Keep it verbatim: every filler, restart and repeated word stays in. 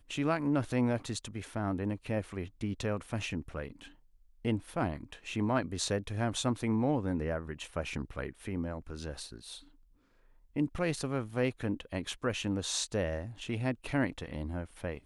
She lacked nothing that is to be found in a carefully detailed fashion plate. In fact, she might be said to have something more than the average fashion plate female possesses. In place of a vacant, expressionless stare, she had character in her face.